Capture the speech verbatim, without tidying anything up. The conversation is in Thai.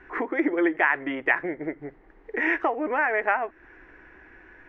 คุยบริการดีจังขอบคุณมากเลยครับ